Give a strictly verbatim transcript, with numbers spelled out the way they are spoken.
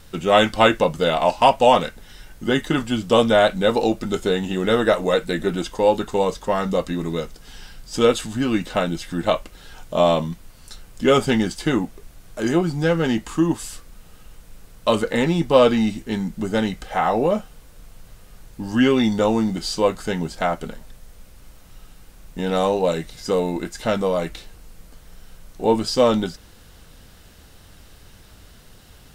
a giant pipe up there. I'll hop on it. They could have just done that, never opened the thing. He would never got wet. They could have just crawled across, climbed up, he would have lived. So that's really kind of screwed up. Um, the other thing is, too, there was never any proof of anybody in with any power really knowing the slug thing was happening. You know, like, so it's kind of like, all of a sudden,